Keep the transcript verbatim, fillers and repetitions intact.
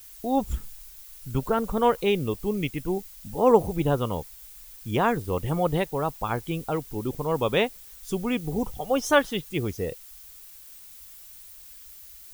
উফ! দোকানখনৰ এই নতুন নীতিটো বৰ অসুবিধাজনক। ইয়াৰ জধে-মধে কৰা পাৰ্কিং আৰু প্ৰদূষণৰ বাবে চুবুৰীত বহুত সমস্যাৰ সৃষ্টি হৈছে।